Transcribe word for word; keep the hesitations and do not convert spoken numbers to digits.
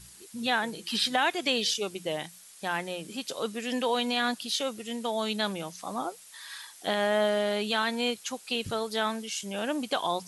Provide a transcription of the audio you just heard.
Yani kişiler de değişiyor bir de. Yani hiç öbüründe oynayan kişi öbüründe oynamıyor falan. Ee, Yani çok keyif alacağını düşünüyorum. Bir de alt